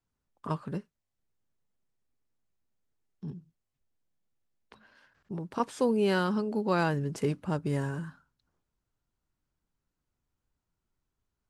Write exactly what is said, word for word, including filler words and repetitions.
아, 그래? 음. 뭐 팝송이야, 한국어야, 아니면 제이팝이야?